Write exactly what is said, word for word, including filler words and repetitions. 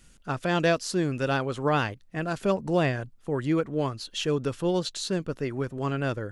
I found out soon that I was right, and I felt glad, for you at once showed the fullest sympathy with one another.